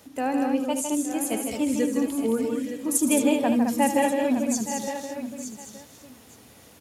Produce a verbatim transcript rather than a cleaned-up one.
Washington aurait facilité cette prise de contrôle, considérée comme une faveur politique.